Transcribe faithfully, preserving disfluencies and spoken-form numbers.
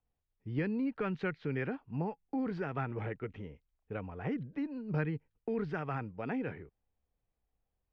यन्नी concert सुनेर म ऊर्जावान भएको थिएँ र मलाई दिनभरि ऊर्जावान बनाइरह्यो।